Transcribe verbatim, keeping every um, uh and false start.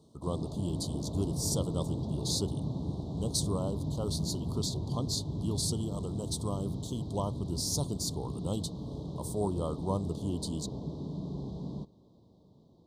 Run, the P A T is good. It's seven nothing Beal City. Next drive, Carson City Crystal punts. Beal City on their next drive. Kate Block with his second score of the night. A four-yard run. The P A T is